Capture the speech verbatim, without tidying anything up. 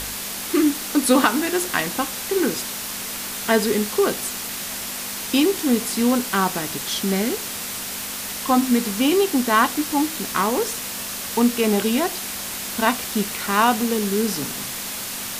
Und so haben wir das einfach gelöst. Also in kurz, Intuition arbeitet schnell, kommt mit wenigen Datenpunkten aus und generiert praktikable Lösungen.